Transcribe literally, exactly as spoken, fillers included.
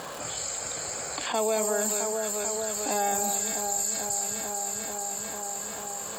However, however, uh,